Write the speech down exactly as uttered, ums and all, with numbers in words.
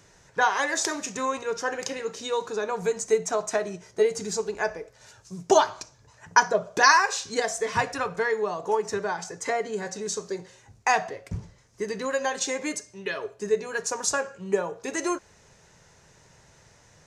Now, I understand what you're doing, you know, trying to make Kenny look heel, because I know Vince did tell Teddy they need to do something epic. But at the Bash, yes, they hyped it up very well, going to the Bash. That Teddy had to do something epic. Did they do it at Night of Champions? No. Did they do it at SummerSlam? No. Did they do it?